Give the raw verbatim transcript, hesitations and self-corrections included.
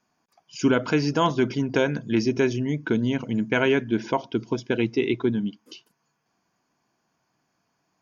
Sous la présidence de Clinton, les États-Unis connurent une période de forte prospérité économique.